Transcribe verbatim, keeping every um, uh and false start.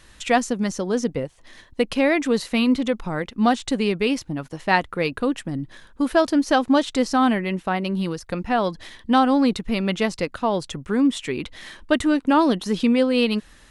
Stress of Miss Elizabeth, the carriage was fain to depart, much to the abasement of the fat grey coachman, who felt himself much dishonoured in finding he was compelled not only to pay majestic calls to Broome Street, but to acknowledge the humiliating